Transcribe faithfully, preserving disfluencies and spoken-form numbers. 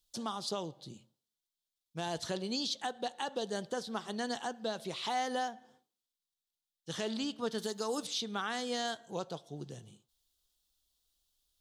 تسمع صوتي. ما تخلينيش أبا أبدا تسمح أن أنا أبا في حالة تخليك ما تتجاوبش معايا وتقودني.